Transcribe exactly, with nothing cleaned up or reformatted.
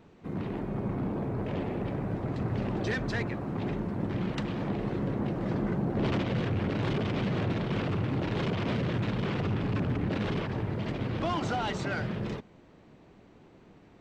Jim, take it. Bullseye, sir.